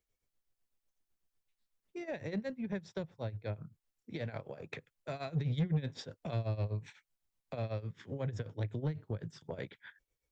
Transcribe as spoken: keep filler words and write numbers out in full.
Yeah, and then you have stuff like, um, you know, like, uh, the units of of what is it? Like, liquids, like